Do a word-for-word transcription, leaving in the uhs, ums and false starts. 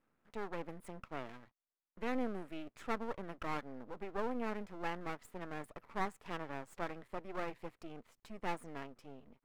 Director Raven Sinclair. Their new movie, Trouble in the Garden, will be rolling out into landmark cinemas across Canada starting February fifteenth, two thousand nineteen.